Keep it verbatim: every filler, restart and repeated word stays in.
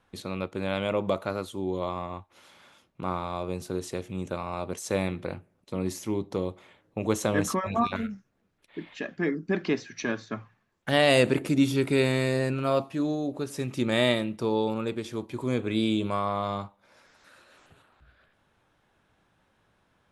sono andato a prendere la mia roba a casa sua, ma penso che sia finita per sempre. Sono distrutto. Con questa E come messa. mai? Cioè, per- perché è successo? Eh, perché dice che non aveva più quel sentimento, non le piacevo più come prima.